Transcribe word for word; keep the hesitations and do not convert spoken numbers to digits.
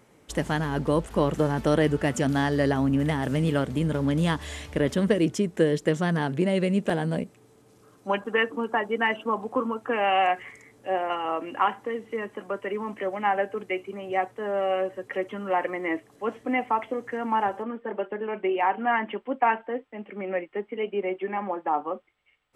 Ștefan Agop, coordonator educațional la Uniunea Armenilor din România. Crăciun fericit, Ștefana, bine ai venit pe la noi! Mulțumesc mult, Adina, și mă bucur mult că uh, astăzi sărbătorim împreună alături de tine, iată, Crăciunul armenesc. Pot spune faptul că maratonul sărbătorilor de iarnă a început astăzi pentru minoritățile din regiunea Moldavă.